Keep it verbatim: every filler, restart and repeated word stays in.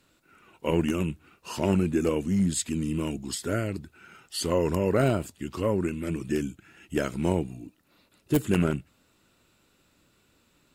آریان خان دلاویز که نیما گسترد، سالها رفت که کار من و دل یغما بود. طفل من